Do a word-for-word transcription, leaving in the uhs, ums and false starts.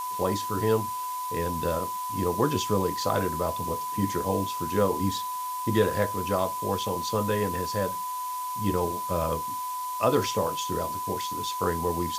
place for him. And, uh, you know, we're just really excited about the, what the future holds for Joe. He's He did a heck of a job for us on Sunday and has had, you know, uh, other starts throughout the course of the spring where we've